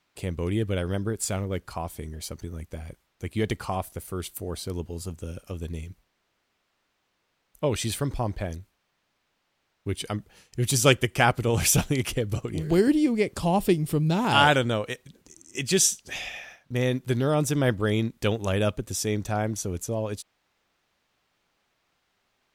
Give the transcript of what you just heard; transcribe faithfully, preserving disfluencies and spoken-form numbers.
Cambodia, but I remember it sounded like coughing or something like that. Like you had to cough the first four syllables of the of the name. Oh, she's from Phnom Penh, which I'm, which is like the capital or something of Cambodia. Where do you get coughing from that? I don't know. It it just, man, the neurons in my brain don't light up at the same time, so it's all it's.